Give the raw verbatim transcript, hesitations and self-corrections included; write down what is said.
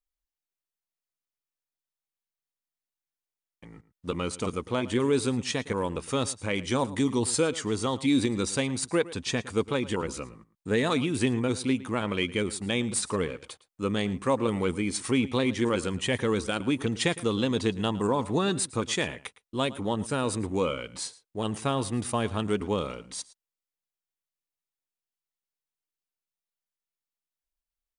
The most of the plagiarism checker on the first page of Google search result using the same script to check the plagiarism. They are using mostly Grammarly ghost named script. The main problem with these free plagiarism checker is that we can check the limited number of words per check, like one thousand words, one thousand five hundred words.